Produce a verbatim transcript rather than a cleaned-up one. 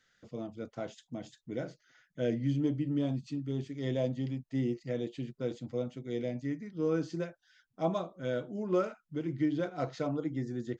falan filan taştık maçtık biraz. E, yüzme bilmeyen için böyle çok eğlenceli değil. Yani çocuklar için falan çok eğlenceli değil. Dolayısıyla ama e, Urla böyle güzel akşamları gezilecek